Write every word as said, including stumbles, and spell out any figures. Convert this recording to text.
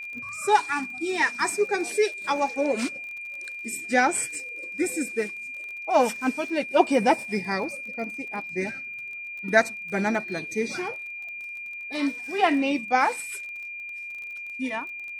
So I'm here. As you can see, our home is just, this is the, oh, unfortunately, okay, that's the house. You can see up there, that banana plantation. And we are neighbors here.